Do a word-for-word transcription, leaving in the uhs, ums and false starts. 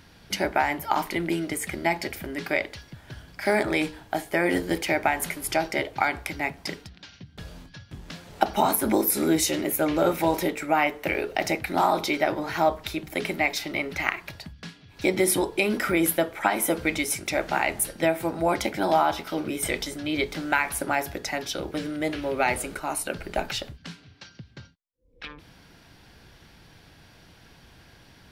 turbines often being disconnected from the grid. Currently, a third of the turbines constructed aren't connected. A possible solution is a low-voltage ride-through, a technology that will help keep the connection intact. Yet this will increase the price of producing turbines, therefore more technological research is needed to maximize potential with minimal rising cost of production.